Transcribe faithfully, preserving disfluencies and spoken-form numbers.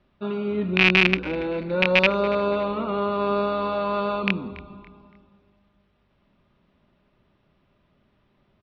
الأنام